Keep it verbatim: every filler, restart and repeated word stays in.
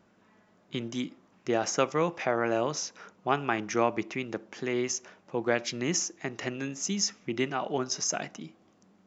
indeed there are several parallels one might draw between the play's protagonist and tendencies within our own society